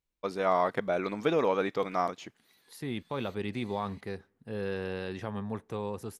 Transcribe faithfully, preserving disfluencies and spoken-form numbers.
cose, ah, che bello, non vedo l'ora di tornarci. Sì, poi l'aperitivo anche, eh, diciamo, è molto